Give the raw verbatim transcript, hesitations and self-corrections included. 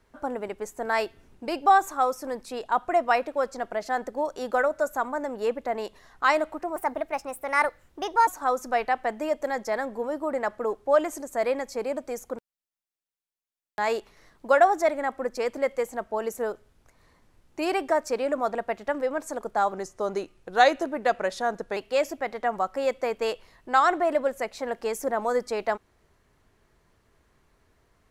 పనులు వినిపిస్తున్నాయి. Big boss house నుంచి అప్పుడే బయటకు వచ్చిన ప్రశాంత్ కు ఈ గొడవతో సంబంధం ఏమిటని ఆయన కుటుంబ సభ్యులు ప్రశ్నిస్తున్నారు. బిగ్ బాస్ హౌస్ బయట పెద్ద ఎత్తున జనం గుమిగూడినప్పుడు పోలీసులు సరైన చర్యలు తీసుకున్నాయి. గొడవ జరిగినప్పుడు చేతులెత్తేసిన పోలీసులు తీరిగ్గా చర్యలు మొదలుపెట్టడం విమర్శలకు తావునిస్తోంది. రైతు బిడ్డ ప్రశాంత్ పై కేసు పెట్టడం ఒక ఎత్తైతే నాన్ బెయిలబుల్ సెక్షన్ల కేసు నమోదు చేయటం